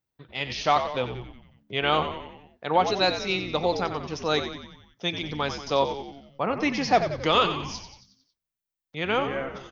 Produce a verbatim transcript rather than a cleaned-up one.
and shock them, you know? And watching that scene the whole time, I'm just like thinking to myself, why don't they just have guns? You know? Yeah.